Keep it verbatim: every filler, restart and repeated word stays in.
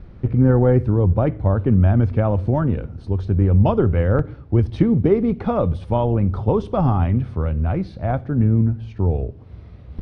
Making their way through a bike park in Mammoth, California. This looks to be a mother bear with two baby cubs following close behind for a nice afternoon stroll.